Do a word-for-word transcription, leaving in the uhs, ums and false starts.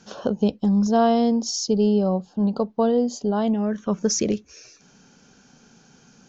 The ancient city of Nicopolis lay north of the city.